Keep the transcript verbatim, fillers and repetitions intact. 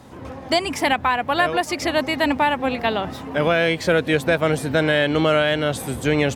Δεν ήξερα πάρα πολλά, Εγώ... απλώς ήξερα ότι ήταν πάρα πολύ καλός. Εγώ ήξερα ότι ο Στέφανος ήταν νούμερο ένα στους juniors